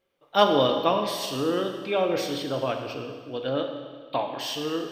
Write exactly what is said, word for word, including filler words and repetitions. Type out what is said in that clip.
按我当时第二个实习的话，就是我的导师